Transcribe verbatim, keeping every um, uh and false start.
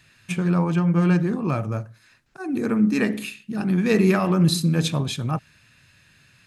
şöyle hocam böyle diyorlar da ben diyorum direkt yani veriyi alın üstünde çalışın.